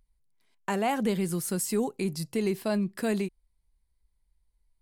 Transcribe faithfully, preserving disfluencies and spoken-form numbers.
À l'ère des réseaux sociaux et du téléphone collé,